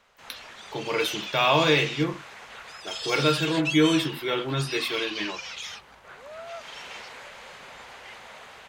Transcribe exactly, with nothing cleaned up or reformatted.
Como resultado de ello, la cuerda se rompió y sufrió algunas lesiones menores.